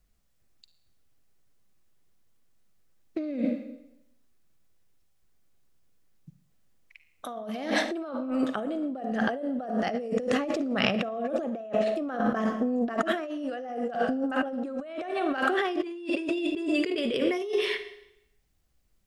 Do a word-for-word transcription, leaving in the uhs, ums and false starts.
Ừ. Ồ thế á? Nhưng mà ở Ninh Bình hả? Ở Ninh Bình tại vì tôi thấy trên mạng rồi rất là đẹp nhưng mà bà bà có hay gọi là gọi- mặc dù về quê đó nhưng mà bà có hay đi đi đi, đi những cái địa điểm đấy